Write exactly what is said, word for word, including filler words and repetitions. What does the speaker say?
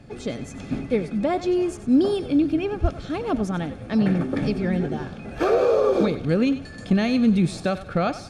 options. There's veggies, meat, and you can even put pineapples on it. I mean, if you're into that. Wait, really? Can I even do stuffed crust?